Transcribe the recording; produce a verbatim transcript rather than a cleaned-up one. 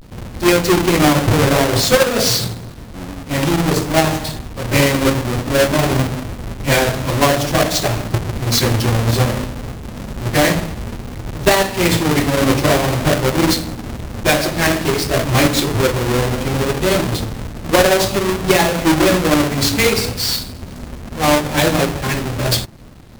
D O T came out and put it out of service, and he was left abandoned with red money at a large truck stop in Saint Joe, Missouri. Okay? That case will be going to trial in a couple of weeks. That's the kind of case that might support the rule of cumulative damages. What else can you get if you win one of these cases? Well, I like kind of the best